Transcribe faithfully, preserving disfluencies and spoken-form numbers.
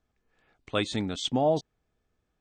Placing the small